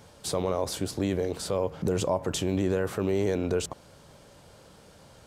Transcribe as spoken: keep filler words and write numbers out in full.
someone else who's leaving. So there's opportunity there for me, and there's